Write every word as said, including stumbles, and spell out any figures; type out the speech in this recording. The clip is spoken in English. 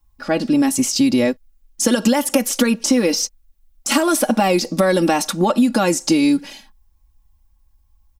incredibly messy studio. So look, let's get straight to it. Tell us about Verlinvest, what you guys do.